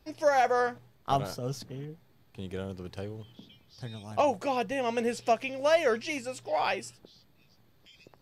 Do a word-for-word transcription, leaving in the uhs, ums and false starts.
forever. I'm so scared. Can you get under the table? Turn the light on. Oh god damn! I'm in his fucking lair. Jesus Christ!